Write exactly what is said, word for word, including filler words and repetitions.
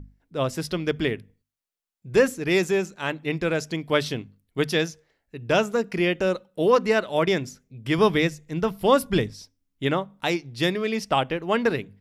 the system they played. This raises an interesting question, which is, does the creator owe their audience giveaways in the first place? You know, I genuinely started wondering.